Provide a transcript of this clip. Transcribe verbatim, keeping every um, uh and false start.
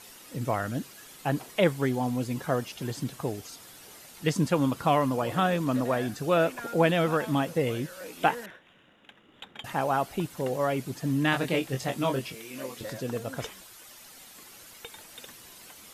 environment, and everyone was encouraged to listen to calls. Listen to them in the car on the way home, on the way into work, whenever it might be. But how our people are able to navigate the technology in order to deliver customers.